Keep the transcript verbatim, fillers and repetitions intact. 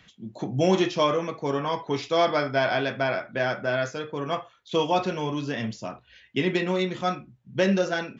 موج چهارم کرونا، کشتار و در در در اثر کرونا، سوغات نوروز امسال. یعنی به نوعی میخوان بندازن